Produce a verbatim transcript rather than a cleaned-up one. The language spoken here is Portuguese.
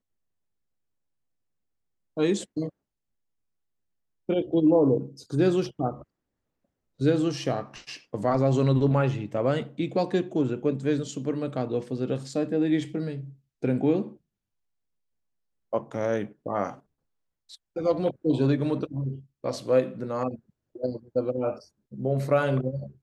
É isso? Tranquilo, olha, se quiseres os sacos, se quiseres os sacos, vais à zona do Magi, está bem? E qualquer coisa, quando te vês no supermercado a fazer a receita, ligas para mim. Tranquilo? Ok, pá. Se tens alguma coisa, liga-me outra vez. Está-se bem? De nada. Um abraço. Bom frango.